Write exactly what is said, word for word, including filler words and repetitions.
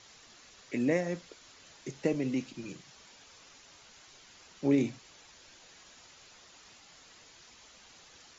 اللاعب الثامن ليك مين وليه؟